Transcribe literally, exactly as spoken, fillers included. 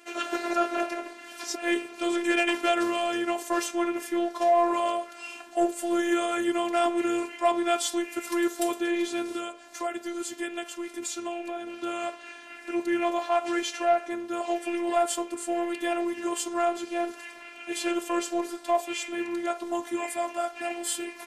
Say, doesn't get any better, uh, you know, first win in the fuel car, uh, hopefully, uh, you know, now I'm gonna probably not sleep for three or four days and, uh, try to do this again next week in Sonoma, and, uh, it'll be another hot racetrack, and, uh, hopefully we'll have something for him again and we can go some rounds again. They say the first one's the toughest, maybe we got the monkey off our back, now we'll see.